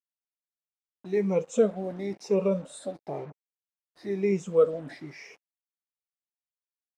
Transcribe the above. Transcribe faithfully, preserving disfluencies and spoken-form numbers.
Limer d tagnit ttarran-d Selṭan, tili yezwar umcic.